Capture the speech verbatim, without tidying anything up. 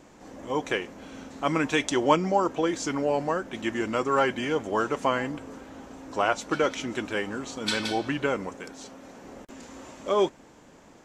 Okay, I'm going to take you one more place in Walmart to give you another idea of where to find glass production containers, and then we'll be done with this. Okay.